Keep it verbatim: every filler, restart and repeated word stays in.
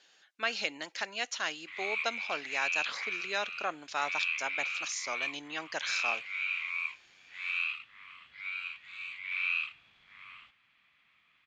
Mae hyn yn caniatáu i bob ymholiad archwilio'r gronfa o ddata berthnasol yn uniongyrchol.